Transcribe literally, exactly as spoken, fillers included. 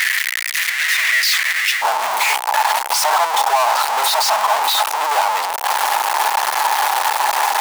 cinquante-trois neuf cent cinquante, Louverné.